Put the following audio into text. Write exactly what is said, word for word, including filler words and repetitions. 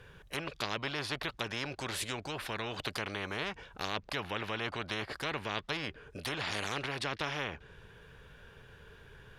ان قابل ذکر قدیم کرسیوں کو فروخت کرنے میں آپ کے ولولے کو دیکھ کر واقعی دل حیران رہ جاتا ہے۔